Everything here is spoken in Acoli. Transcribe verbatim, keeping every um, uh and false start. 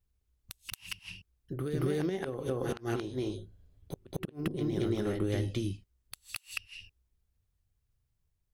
Dwe me aryo man-ni otum i nino dwe adi?